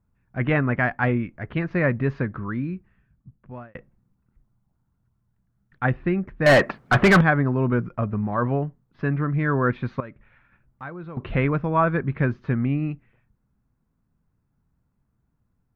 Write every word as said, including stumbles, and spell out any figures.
again, like I, I, I can't say I disagree, but I think that I think I'm having a little bit of the Marvel syndrome here, where it's just like I was okay with a lot of it because to me,